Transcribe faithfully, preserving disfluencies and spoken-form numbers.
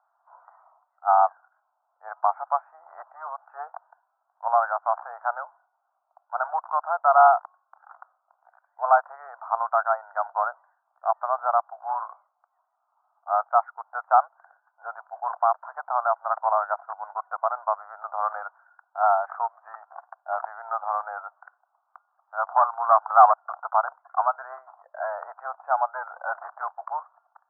আর এর পাশাপাশি এটিও হচ্ছে কলার গাছ আছে এখানেও, মানে মোট কথায় তারা কলাই থেকে ভালো টাকা ইনকাম করেন। আপনারা যারা পুকুর চাষ করতে চান, যদি পুকুর পার থাকে তাহলে আপনারা কলার গাছ রোপণ করতে পারেন, বা বিভিন্ন ধরনের সবজি, বিভিন্ন ধরনের ফলমূল আপনারা আবাদ করতে পারেন। আমাদের এই এটি হচ্ছে আমাদের দ্বিতীয় পুকুর।